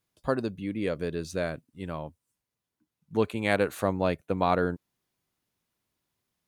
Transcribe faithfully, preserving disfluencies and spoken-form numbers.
part of the beauty of it is that, you know, looking at it from like the modern